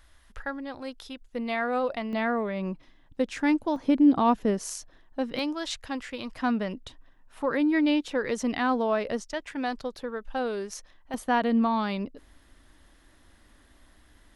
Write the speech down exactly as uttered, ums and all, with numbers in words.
permanently keep the narrow and narrowing, the tranquil hidden office of English country incumbent, for in your nature is an alloy as detrimental to repose as that in mine.